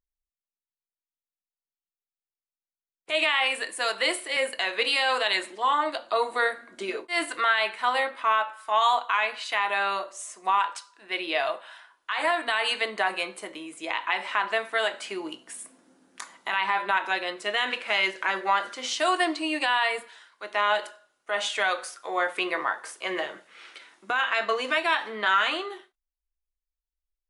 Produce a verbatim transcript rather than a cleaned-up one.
Hey guys, so this is a video that is long overdue. This is my ColourPop Fall Eyeshadow Swatch video. I have not even dug into these yet. I've had them for like two weeks and I have not dug into them because I want to show them to you guys without brush strokes or finger marks in them. But I believe I got nine.